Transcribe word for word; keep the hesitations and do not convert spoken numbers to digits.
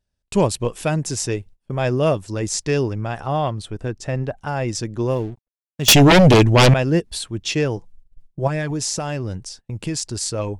'Twas but fantasy, for my love lay still in my arms with her tender eyes aglow, and she wondered why my lips were chill, why I was silent and kissed her so.